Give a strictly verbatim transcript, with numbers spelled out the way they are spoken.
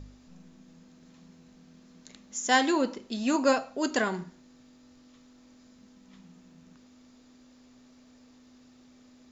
салют юго утром